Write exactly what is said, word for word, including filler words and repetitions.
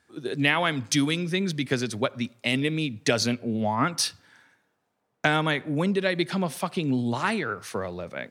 Now I'm doing things because it's what the enemy doesn't want. And I'm like, when did I become a fucking liar for a living?